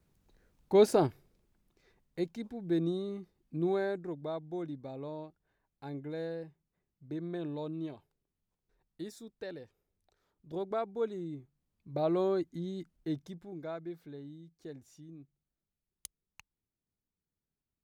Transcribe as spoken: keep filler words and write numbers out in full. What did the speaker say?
Kosa ekipu Benin nue drogba boli ballon anglais be melonium isu tele. Drogba boli ballon i ekipu nga be fleyi Chelsea.